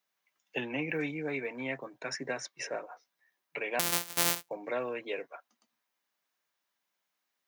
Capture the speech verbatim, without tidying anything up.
el negro iba y venía con tácitas pisadas, regando el suelo emponbrado de yerba.